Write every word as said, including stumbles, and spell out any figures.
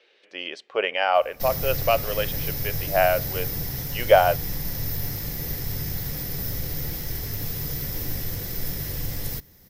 fifty is putting out, and talk to us about the relationship fifty has with you guys.